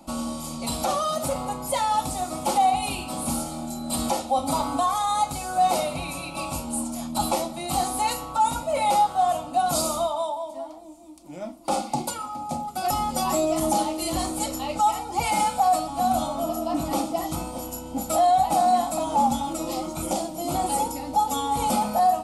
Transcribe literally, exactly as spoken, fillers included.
If I took the time to replace what my mind erased, I feel feel as if I'm here but I'm gone. Yeah. I feel as if I'm here but I'm gone. I feel as if I'm here but I'm